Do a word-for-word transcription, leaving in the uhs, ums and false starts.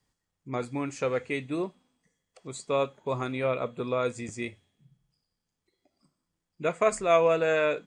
مضمون شبکه دو، استاد پوهنیار عبدالله عزیزی. در فصل اول